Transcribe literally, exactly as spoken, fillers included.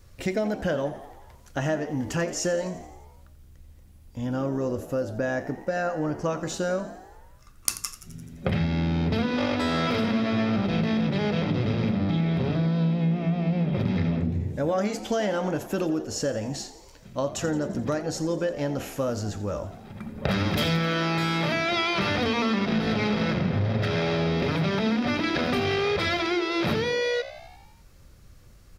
Kick on the pedal. I have it in the tight setting, and I'll roll the fuzz back about one o'clock or so. And while he's playing, I'm going to fiddle with the settings. I'll turn up the brightness a little bit and the fuzz as well.